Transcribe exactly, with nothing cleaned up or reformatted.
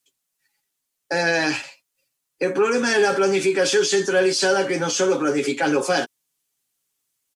Eh, el problema de la planificación centralizada es que no solo planificás la oferta,